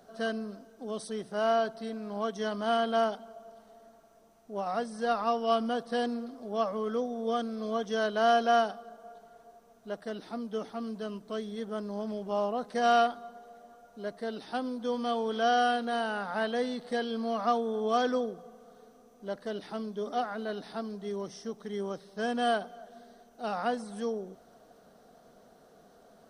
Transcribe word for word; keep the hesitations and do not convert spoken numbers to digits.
وصفات وجمالا، وعز عظمة وعلوا وجلالا. لك الحمد حمدا طيبا ومباركا، لك الحمد مولانا عليك المعول، لك الحمد أعلى الحمد والشكر والثناء، أعز